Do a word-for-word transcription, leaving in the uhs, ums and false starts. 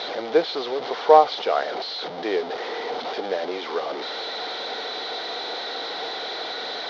And this is what the Frost Giants did to Nanny's Run.